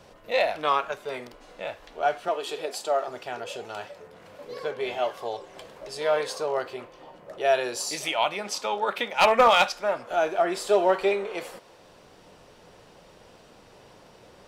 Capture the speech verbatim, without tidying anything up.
yeah. not a thing. Yeah. I probably should hit start on the counter, shouldn't I? It could be helpful. Is the audio still working? Yeah, it is. Is the audience still working? I don't know. Ask them. Uh, are you still working? If